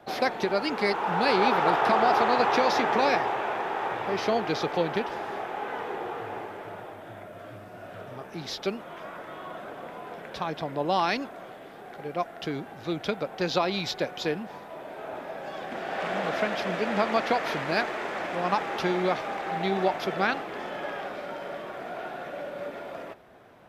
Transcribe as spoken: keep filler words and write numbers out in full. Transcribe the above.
Deflected. I think it may even have come off another Chelsea player. Deschamps disappointed. Uh, Easton. Tight on the line. Got it up to Vuta, but Desailly steps in. And the Frenchman didn't have much option there. One up to uh, a new Watford man.